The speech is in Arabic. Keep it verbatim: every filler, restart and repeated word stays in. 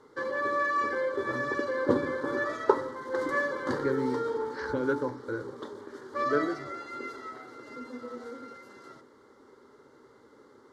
جميل. ده تحفة. ده ده